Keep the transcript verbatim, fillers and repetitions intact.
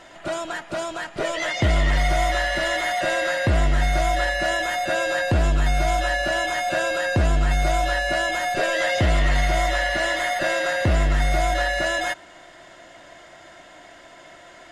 Toma, toma, toma, toma, toma, toma, toma, toma, toma, toma, toma, toma, toma, toma, toma, toma, toma, toma, toma, toma, toma, toma, toma, toma, toma.